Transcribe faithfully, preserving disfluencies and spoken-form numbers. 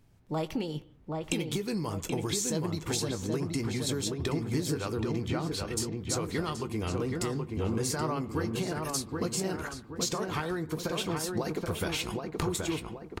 Like me. Like in me. a given month, in over given seventy percent month, of LinkedIn users LinkedIn don't visit users other leading job sites. Job so if you're not looking on so LinkedIn, looking you'll on miss LinkedIn, out on great candidates like Sandra. Start hiring professionals like a professional. Post your